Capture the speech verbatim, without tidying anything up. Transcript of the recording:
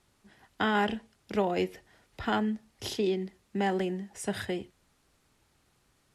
Ar roedd pan llun melyn sychu.